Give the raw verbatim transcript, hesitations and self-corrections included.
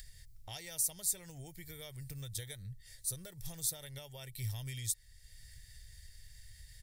ఆయా సమస్యలను ఓపికగా వింటున్న జగన్ సందర్భానుసారంగా వారికి హామీలు